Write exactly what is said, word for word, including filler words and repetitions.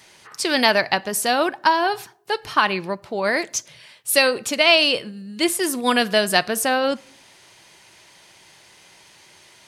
to another episode of the Potty Report. So today, this is one of those episodes